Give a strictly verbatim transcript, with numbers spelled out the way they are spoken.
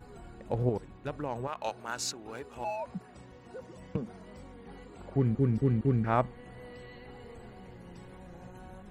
โอ้โหรับรองว่าออกมาสวยพอคุณคุณคุณคุณครับ